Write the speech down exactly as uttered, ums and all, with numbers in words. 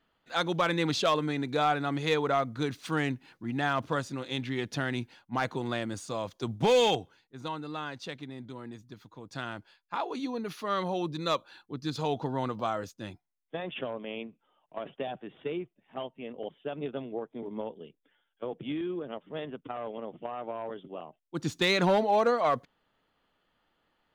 I go by the name of Charlemagne the God, and I'm here with our good friend, renowned personal injury attorney, Michael Lamonsoff. The Bull is on the line checking in during this difficult time. How are you and the firm holding up with this whole coronavirus thing? Thanks, Charlemagne. Our staff is safe, healthy, and all seventy of them working remotely. I hope you and our friends at Power one oh five are as well. With the stay-at-home order, are